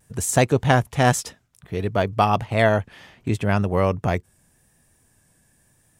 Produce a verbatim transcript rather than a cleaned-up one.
The psychopath test, created by Bob Hare, used around the world by